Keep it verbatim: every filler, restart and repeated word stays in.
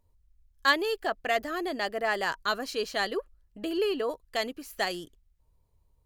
అనేక ప్రధాన నగరాల అవశేషాలు ఢిల్లీలో కనిపిస్తాయి.